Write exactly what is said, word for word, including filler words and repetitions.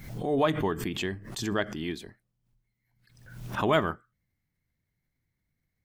or whiteboard feature to direct the user. However,